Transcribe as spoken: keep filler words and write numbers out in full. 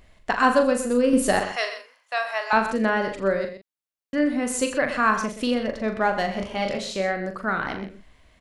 The other was Louisa, who, though her love denied it rude, had in her secret heart a fear that her brother had had a share in the crime.